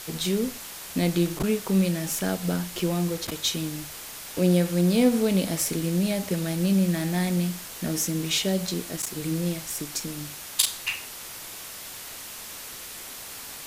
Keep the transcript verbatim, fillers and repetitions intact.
juu na degree kumi na saba kiwango cha chini. Unyevunyevu ni asilimia themanini na nane na usimbishaji asilimia sitini.